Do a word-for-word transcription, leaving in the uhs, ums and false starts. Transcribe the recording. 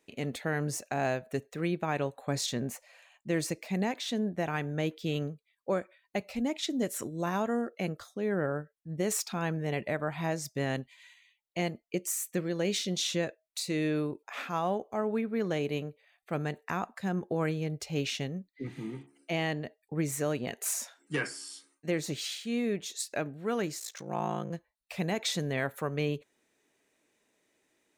in terms of the three vital questions, there's a connection that I'm making, or a connection that's louder and clearer this time than it ever has been. And it's the relationship to how are we relating from an outcome orientation mm-hmm. and resilience. Yes. There's a huge, a really strong connection there for me.